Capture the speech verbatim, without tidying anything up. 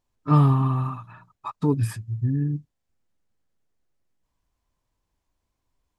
ああ、そうですよね。